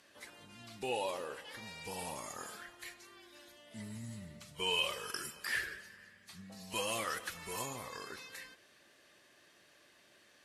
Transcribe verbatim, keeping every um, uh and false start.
Bark, bark. Mm, bark. Bark, bark.